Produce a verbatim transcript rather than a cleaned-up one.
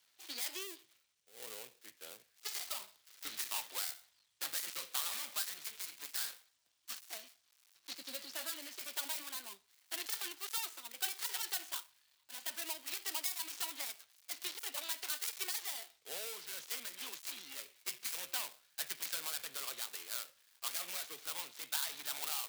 Rien dit. Oh non, putain. Ça dépend. Tu me dépends quoi? T'as pas des choses par leur nom, pas d'une petite putain. Parfait. Puisque tu veux tout savoir, le monsieur Tétamba est mon amant. Ça veut dire que nous poussons ensemble et qu'on est très heureux comme ça. On a simplement oublié de demander la permission de l'être. Excuse-moi, mais on m'a fait rappeler, c'est majeur. Oh, je sais, mais lui aussi, il l'est. Et depuis longtemps. As-tu pris seulement la peine de le regarder, hein? Regarde-moi, sauf la vente, c'est pareil, il a mon âge.